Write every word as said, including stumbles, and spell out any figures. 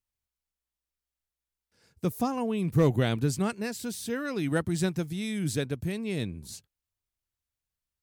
The following program does not necessarily represent the views and opinions